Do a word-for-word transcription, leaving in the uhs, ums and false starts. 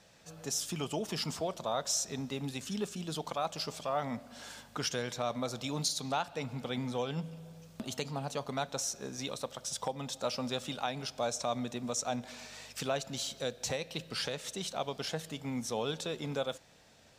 des philosophischen Vortrags, in dem Sie viele, viele sokratische Fragen gestellt haben, also die uns zum Nachdenken bringen sollen. Ich denke, man hat ja auch gemerkt, dass Sie aus der Praxis kommend da schon sehr viel eingespeist haben mit dem, was einen vielleicht nicht täglich beschäftigt, aber beschäftigen sollte in der Reform.